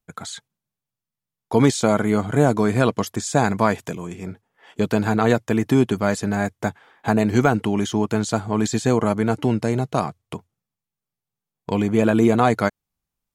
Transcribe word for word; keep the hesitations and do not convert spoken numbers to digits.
kirkas. Komissaario reagoi helposti sään vaihteluihin, joten hän ajatteli tyytyväisenä, että hänen hyväntuulisuutensa olisi seuraavina tunteina taattu. Oli vielä liian aikaista